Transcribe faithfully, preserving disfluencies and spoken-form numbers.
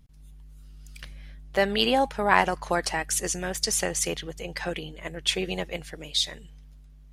The medial parietal cortex is most associated with encoding and retrieving of information.